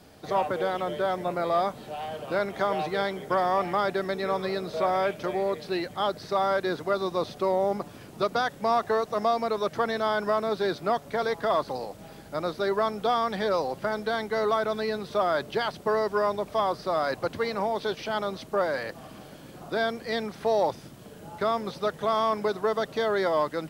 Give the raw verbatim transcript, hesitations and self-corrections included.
Off it down and down the Miller. Then comes Young Brown. My Dominion on the inside. Towards the outside is Weather the Storm. The back marker at the moment of the twenty-nine runners is Knockkelly Castle. And as they run downhill, Fandango Light on the inside. Jasper over on the far side. Between horses, Shannon Spray. Then in fourth comes the Clown with River Keriog. And